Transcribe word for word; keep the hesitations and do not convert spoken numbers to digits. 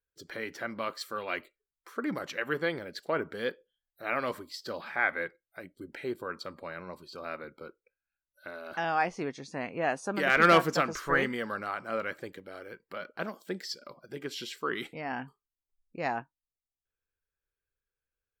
to pay ten bucks for like pretty much everything, and it's quite a bit. And I don't know if we still have it. I we paid for it at some point. I don't know if we still have it, but uh, oh, I see what you're saying. Yeah, some of yeah. I don't know if it's on premium free. or not. Now that I think about it, but I don't think so. I think it's just free. Yeah, yeah.